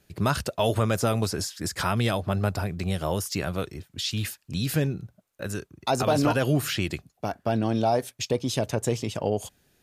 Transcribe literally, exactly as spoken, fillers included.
gemacht, auch wenn man jetzt sagen muss, es, es kamen ja auch manchmal Dinge raus, die einfach schief liefen. Also, also aber es no- war der Ruf schädigend. Bei, bei neun Live stecke ich ja tatsächlich auch